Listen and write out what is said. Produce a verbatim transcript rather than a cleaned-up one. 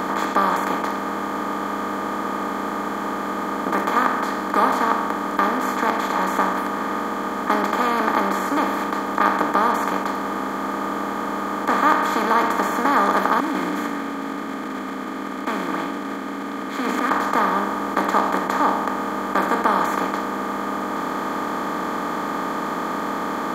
started. The cat got up and stretched herself, and came and sniffed at the basket. Perhaps she liked the smell of onions. Anyway, she sat down atop the top of the basket.